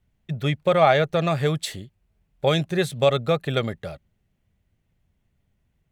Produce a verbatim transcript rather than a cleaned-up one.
ଏହି ଦ୍ୱୀପର ଆୟତନ ହେଉଛି ପଇଁତିରିଶ ବର୍ଗ କିଲୋମିଟର ।